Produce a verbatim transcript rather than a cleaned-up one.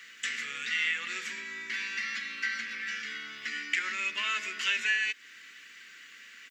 Venir de vous, que le brave prévert.